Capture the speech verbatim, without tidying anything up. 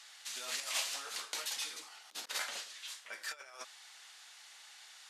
dug out wherever it went to. I cut out